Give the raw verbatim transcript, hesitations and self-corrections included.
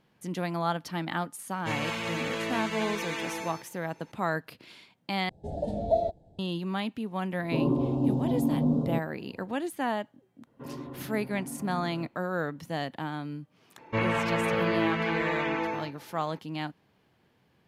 enjoying a lot of time outside during their travels or just walks throughout the park. And you might be wondering, you know, what is that berry or what is that fragrant smelling herb that um, is just hanging out here while you're frolicking out